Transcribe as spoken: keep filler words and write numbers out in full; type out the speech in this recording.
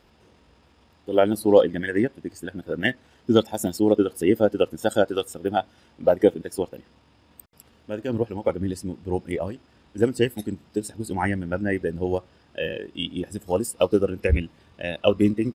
طلع لنا الصوره الجميله ديت التكست اللي احنا كتبناه. تقدر تحسن الصوره، تقدر تسيفها، تقدر تنسخها، تقدر تستخدمها بعد كده في انتاج صور ثانيه. بعد كده بنروح لموقع جميل اسمه دروب اي اي. زي ما انت شايف ممكن تمسح جزء معين من مبنى يبدا ان هو يحذفه خالص، او تقدر تعمل اوت بينتنج